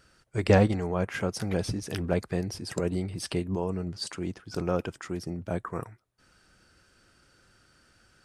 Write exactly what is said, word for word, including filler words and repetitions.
A guy in a white shirt, sunglasses and black pants is riding his skateboard on the street with a lot of trees in the background.